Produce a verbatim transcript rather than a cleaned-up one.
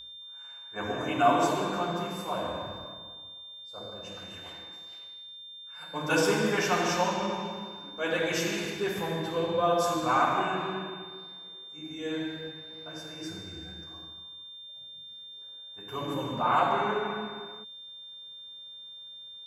Wer hoch hinaus will, kann tief fallen, sagt ein Sprichwort. Und da sind wir schon schon bei der Geschichte vom Turmbau zu Babel, die wir als Lesung gehört haben. Der Turm von Babel